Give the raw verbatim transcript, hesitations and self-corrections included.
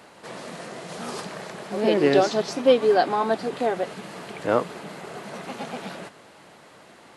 Okay, don't touch the baby. Let Mama take care of it. Yep.